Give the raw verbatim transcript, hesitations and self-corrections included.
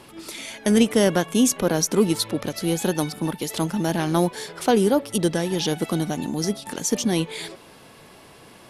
Enrique Batis po raz drugi współpracuje z Radomską Orkiestrą Kameralną. Chwali rok i dodaje, że wykonywanie muzyki klasycznej